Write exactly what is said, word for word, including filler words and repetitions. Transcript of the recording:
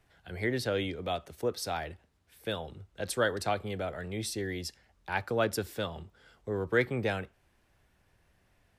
I'm here to tell you about the flip side, film. That's right, we're talking about our new series, Acolytes of Film, where we're breaking down